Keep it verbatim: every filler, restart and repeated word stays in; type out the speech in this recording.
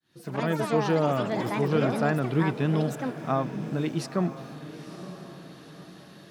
се върна и да сложа, да сложа лица и на другите, но а, нали, искам